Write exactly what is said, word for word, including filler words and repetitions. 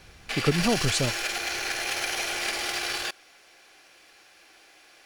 She couldn't help herself.